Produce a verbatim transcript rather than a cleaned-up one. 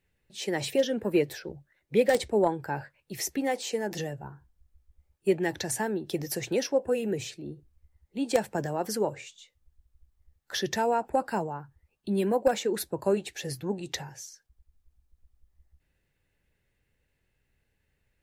się na świeżym powietrzu, biegać po łąkach i wspinać się na drzewa. Jednak czasami, kiedy coś nie szło po jej myśli, Lidia wpadała w złość. Krzyczała, płakała i nie mogła się uspokoić przez długi czas.